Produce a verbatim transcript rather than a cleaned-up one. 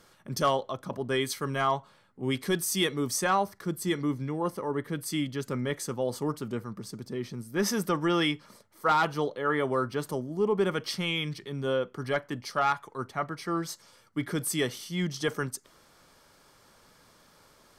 until a couple days from now. We could see it move south, could see it move north, or we could see just a mix of all sorts of different precipitations. This is the really fragile area where just a little bit of a change in the projected track or temperatures, we could see a huge difference.